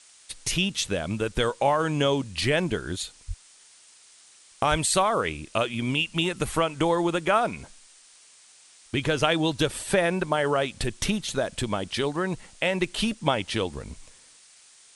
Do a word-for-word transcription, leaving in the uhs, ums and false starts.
to teach them that there are no genders, I'm sorry. Uh, you meet me at the front door with a gun. Because I will defend my right to teach that to my children and to keep my children.